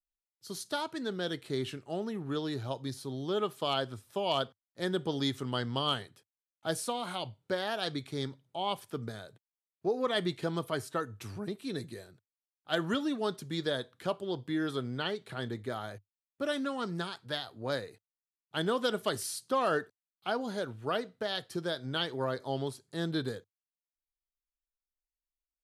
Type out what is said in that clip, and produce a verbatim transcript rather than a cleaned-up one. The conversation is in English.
So stopping the medication only really helped me solidify the thought and the belief in my mind. I saw how bad I became off the med. What would I become if I start drinking again? I really want to be that couple of beers a night kind of guy, but I know I'm not that way. I know that if I start, I will head right back to that night where I almost ended it.